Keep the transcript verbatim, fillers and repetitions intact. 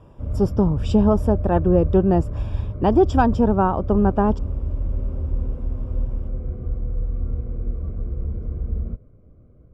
Co z toho všeho se traduje dodnes. Naděja Čvančarová o tom natáčí.